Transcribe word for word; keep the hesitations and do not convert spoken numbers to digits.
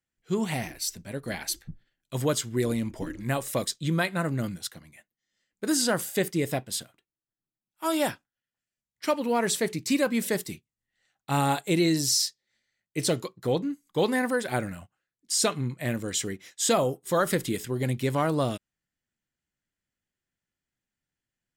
Who has the better grasp of what's really important? Now, folks, you might not have known this coming in, but this is our fiftieth episode. Oh, yeah. Troubled Waters fifty, T W fifty. Uh, it is, it's a golden, golden anniversary? I don't know. Something anniversary. So for our fiftieth, we're going to give our love